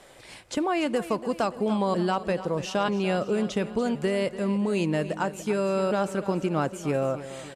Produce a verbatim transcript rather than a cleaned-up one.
Ce mai e de făcut acum la Petroșani, începând de mâine? Ați, noastră continuați